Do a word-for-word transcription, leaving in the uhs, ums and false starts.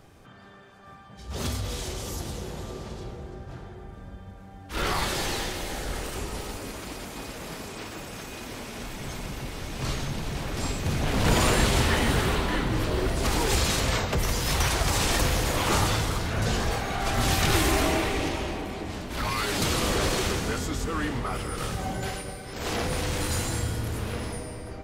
Necessary matter.